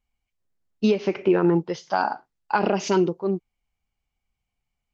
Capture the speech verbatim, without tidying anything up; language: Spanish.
y efectivamente está arrasando con